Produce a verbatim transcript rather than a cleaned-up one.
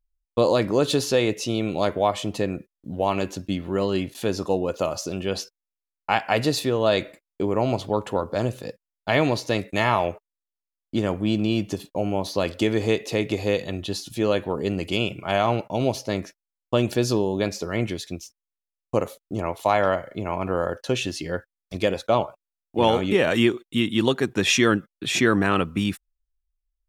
But like, let's just say a team like Washington wanted to be really physical with us and just, I, I just feel like it would almost work to our benefit. I almost think now, you know, we need to almost like give a hit, take a hit, and just feel like we're in the game. I almost think playing physical against the Rangers can put a, you know, fire, you know, under our tushes here and get us going. Well, you know, you, yeah, you, you you look at the sheer sheer amount of beef